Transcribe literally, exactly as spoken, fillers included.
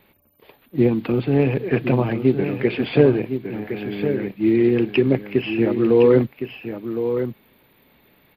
Y entonces estamos aquí, pero ¿qué sucede? ¿Qué sucede? Aquí el tema es que se habló en, que se habló en